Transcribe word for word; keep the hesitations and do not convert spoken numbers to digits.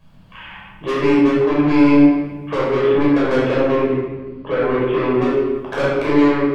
ਜਿਹੜੀ ਬਿਲਕੁਲ ਵੀ ਪ੍ਰੋਗਰੈਸ ਨਹੀਂ ਕਰਨਾ ਚਾਹੁੰਦੇ ਕਲਾਈਮੇਟ ਚੇਂਜ ਕਰਕੇ